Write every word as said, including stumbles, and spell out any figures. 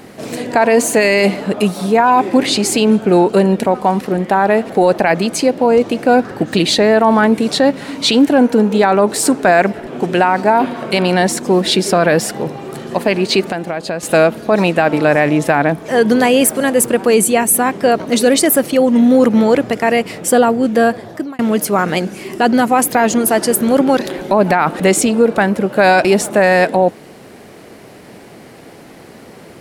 care se ia pur și simplu într-o confruntare cu o tradiție poetică, cu clișee romantice și intră într-un dialog superb cu Blaga, Eminescu și Sorescu. O felicit pentru această formidabilă realizare. Dumneaei spune despre poezia sa că își dorește să fie un murmur pe care să-l audă cât mai mulți oameni. La dumneavoastră a ajuns acest murmur? O, da, desigur, pentru că este o